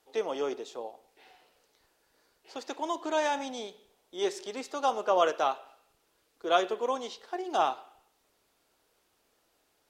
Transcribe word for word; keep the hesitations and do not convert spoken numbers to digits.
ってもよいでしょう。そしてこの暗闇にイエス・キリストが向かわれた暗いところに光が